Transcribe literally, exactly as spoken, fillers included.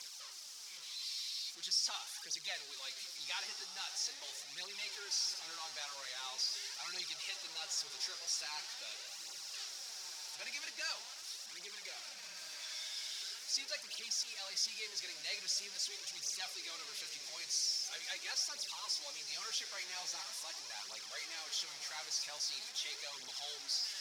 which is tough, because again, we like you gotta hit the nuts in both Millie Makers, Underdog Battle Royales. I don't know if you can hit the nuts with a triple stack, but I'm gonna give it a go. I'm gonna give it a go. Seems like the K C L A C game is getting negative C in this week, which means it's definitely going over fifty points. I, I guess that's possible. I mean, the ownership right now is not reflecting that. Like right now, it's showing Travis Kelce, Pacheco, Mahomes,